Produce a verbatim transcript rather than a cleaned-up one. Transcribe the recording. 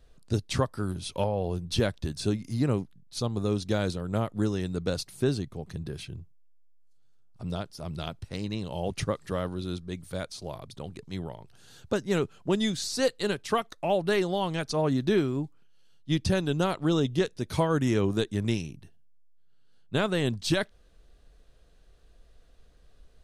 the truckers all injected. So, you know, some of those guys are not really in the best physical condition. I'm not I'm not painting all truck drivers as big fat slobs. Don't get me wrong. But, you know, when you sit in a truck all day long, that's all you do, you tend to not really get the cardio that you need. Now they inject